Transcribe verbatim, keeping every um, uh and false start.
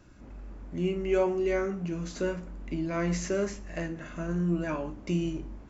Lim Yong Liang Joseph Elias and Han Lao Da